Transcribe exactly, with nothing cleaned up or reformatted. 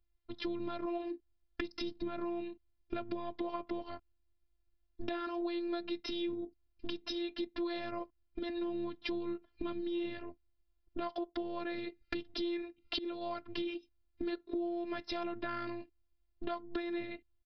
Macul marom pi tic marom labongo apokapoka dano weng ma gitiyo gitye ki twero me nongo cul ma myero dok opore pi kin ki luotgi me kwo macalo dano dok bene